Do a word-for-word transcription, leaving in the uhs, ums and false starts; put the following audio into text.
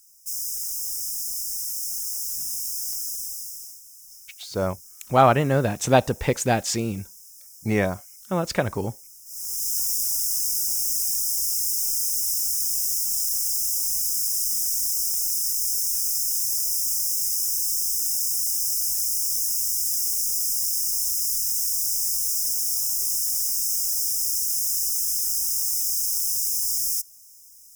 So. Wow, I didn't know that. So that depicts that scene. Yeah. Oh, that's kind of cool.